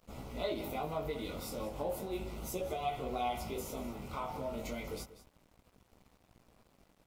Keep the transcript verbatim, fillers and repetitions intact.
hey, you found my video. So hopefully sit back, relax, get some popcorn, a drink, or something.